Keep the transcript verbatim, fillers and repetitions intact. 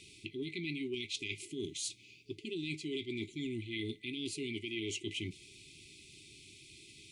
I recommend you watch that first. I'll put a link to it up in the corner here and also in the video description.